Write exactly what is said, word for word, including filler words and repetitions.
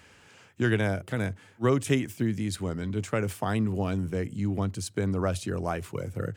You're going to kind of rotate through these women to try to find one that you want to spend the rest of your life with. Or